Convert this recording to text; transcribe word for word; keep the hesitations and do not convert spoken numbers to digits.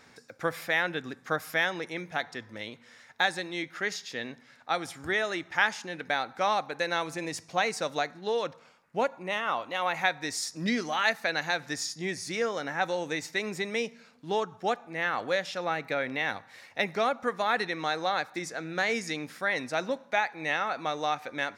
profoundly, profoundly impacted me. As a new Christian, I was really passionate about God, but then I was in this place of like, Lord, what now? Now I have this new life and I have this new zeal and I have all these things in me. Lord, what now? Where shall I go now? And God provided in my life these amazing friends. I look back now at my life at Mount